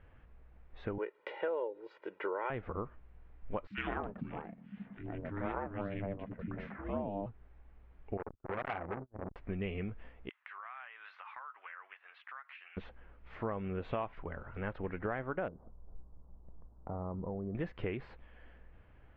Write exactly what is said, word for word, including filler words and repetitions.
So it tells the driver what sound to play, and the driver is able to control or drive, that's the name, it drives the hardware with instructions from the software, and that's what a driver does. Um, only in this case,